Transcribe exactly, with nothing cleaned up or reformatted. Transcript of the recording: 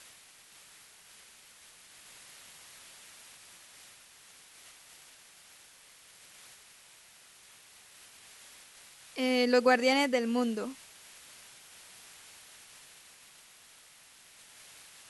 Eh, los Guardianes del Mundo.